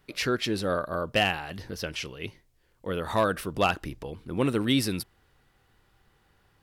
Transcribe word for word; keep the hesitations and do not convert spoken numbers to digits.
churches are, are bad, essentially, or they're hard for black people. And one of the reasons